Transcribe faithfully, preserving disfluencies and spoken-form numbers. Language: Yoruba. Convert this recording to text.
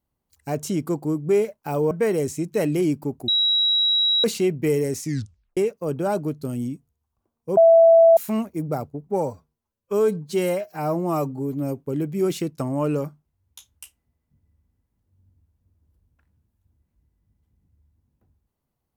àti ìkookò gbé àwọ̀ bẹ̀rẹ̀ sí tẹ̀lé ìkookò. Ó ṣe bẹ̀rẹ̀ sí gbé ọ̀dọ́ àgùntàn yìí. Ó fún ìgbà púpọ̀. Ó jẹ àwọn àgùntàn pẹ̀lú bí ó ṣe tàn wọ́n lọ.